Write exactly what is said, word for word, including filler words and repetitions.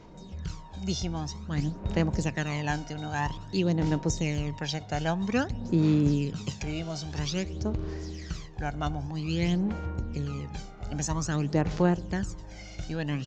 Dijimos, bueno, tenemos que sacar adelante un hogar. Y bueno, me puse el proyecto al hombro y escribimos un proyecto, lo armamos muy bien, eh, empezamos a golpear puertas y bueno,